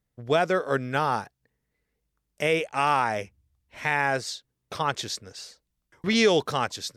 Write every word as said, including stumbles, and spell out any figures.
whether or not A I has consciousness, real consciousness.